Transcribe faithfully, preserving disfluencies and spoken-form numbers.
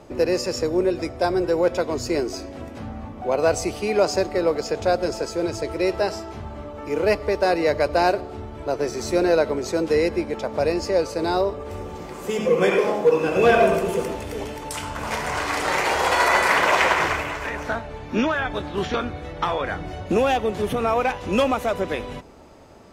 Intereses según el dictamen de vuestra conciencia. Guardar sigilo acerca de lo que se trata en sesiones secretas y respetar y acatar las decisiones de la Comisión de Ética y Transparencia del Senado. Sí, prometo por una nueva Constitución. Esa nueva Constitución ahora. Nueva Constitución ahora, no más A F P.